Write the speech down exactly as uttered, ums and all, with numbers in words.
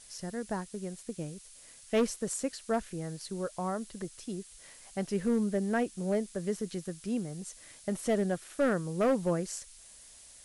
set her back against the gate, faced the six ruffians who were armed to the teeth, and to whom the night lent the visages of demons, and said in a firm, low voice,